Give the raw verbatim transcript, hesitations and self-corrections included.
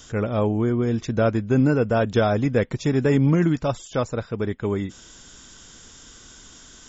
کړ او وی ویل چې دا د ده نه ده، دا جعلي ده. که چېرې دی مړ وي تاسو چا سره خبرې کوئ؟